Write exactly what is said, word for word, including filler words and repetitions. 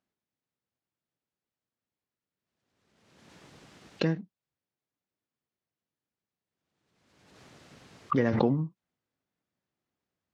Cái vậy là cũng